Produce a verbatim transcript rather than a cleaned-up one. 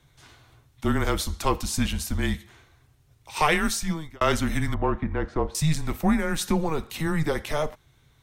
They're going to have some tough decisions to make. Higher ceiling guys are hitting the market next offseason. The 49ers still want to carry that cap